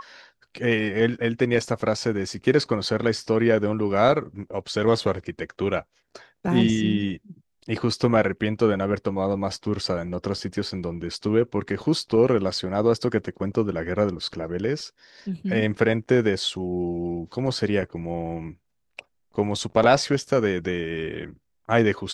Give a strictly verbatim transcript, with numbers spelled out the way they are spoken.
Eh, él, él tenía esta frase de, si quieres conocer la historia de un lugar, observa su arquitectura. Ay, sí. Y, y justo me arrepiento de no haber tomado más tours a- en otros sitios en donde estuve, porque justo relacionado a esto que te cuento de la Guerra de los Claveles, Ujú. enfrente de su, ¿cómo sería? Como, como su palacio esta de, de, ay, de